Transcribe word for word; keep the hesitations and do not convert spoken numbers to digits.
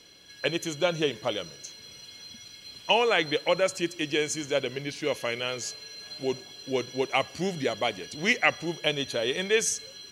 And it is done here in Parliament. Unlike the other state agencies that the Ministry of Finance would, would, would approve their budget, we approve N H I A. In this